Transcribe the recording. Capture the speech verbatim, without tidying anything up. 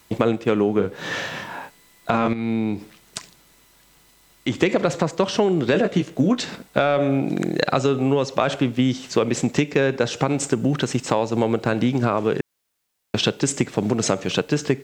nicht mal ein Theologe. Ähm, ich denke aber, das passt doch schon relativ gut. Ähm, also nur als Beispiel, wie ich so ein bisschen ticke. Das spannendste Buch, das ich zu Hause momentan liegen habe, ist Statistik vom Bundesamt für Statistik.